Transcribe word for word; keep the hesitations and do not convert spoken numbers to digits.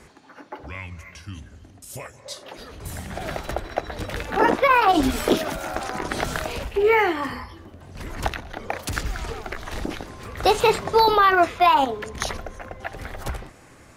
Round two, fight. Okay. Yeah. This is for my revenge.